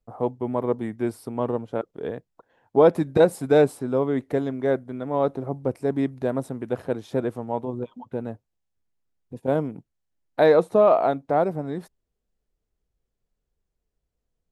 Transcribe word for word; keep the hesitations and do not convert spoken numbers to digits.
حب مرة بيدس مرة مش عارف ايه. وقت الدس دس اللي هو بيتكلم جد، انما وقت الحب هتلاقيه بيبدأ مثلا بيدخل الشرق في الموضوع زي متناه. انت فاهم؟ اي اصلا انت عارف انا نفسي.